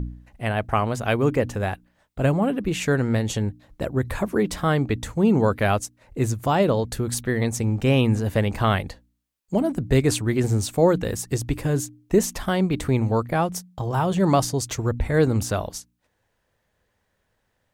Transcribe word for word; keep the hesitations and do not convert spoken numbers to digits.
And I promise I will get to that. But I wanted to be sure to mention that recovery time between workouts is vital to experiencing gains of any kind. One of the biggest reasons for this is because this time between workouts allows your muscles to repair themselves.